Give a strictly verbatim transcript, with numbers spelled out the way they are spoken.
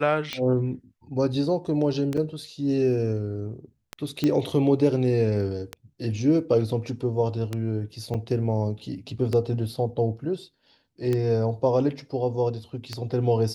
plage? Euh, bah, disons que moi j'aime bien tout ce qui est euh, tout ce qui est entre moderne et, euh, et vieux. Par exemple, tu peux voir des rues qui sont tellement qui, qui peuvent dater de cent ans ou plus. Et euh, en parallèle, tu pourras voir des trucs qui sont tellement récents